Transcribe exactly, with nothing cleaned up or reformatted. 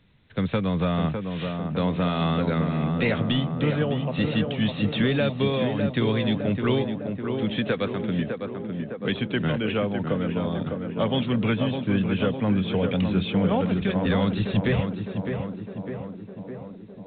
Comme ça dans un dans un dans un, un derby. Si, si tu si tu élabores une théorie du complot, tout de suite ça passe un peu mieux. Oui, c'était plein ouais. déjà avant quand même. Hein. Avant de jouer le Brésil, c'était déjà plein de surorganisation. Il a anticipé.